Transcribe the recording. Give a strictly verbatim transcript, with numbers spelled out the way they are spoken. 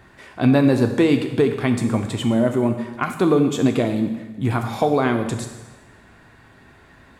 And then there's a big, big painting competition where everyone, after lunch and a game, you have a whole hour to